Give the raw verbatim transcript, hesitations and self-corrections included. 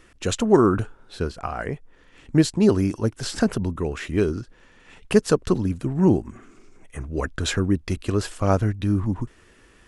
"Just a word," says I. Miss Neelie, like the sensible girl she is, gets up to leave the room. And what does her ridiculous father do?